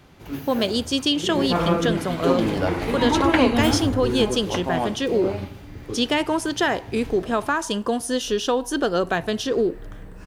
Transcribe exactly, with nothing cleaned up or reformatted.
或每一基金受益凭证总额不得超过该信托业净值百分之五，及该公司债与股票发行公司实收资本额百分之五。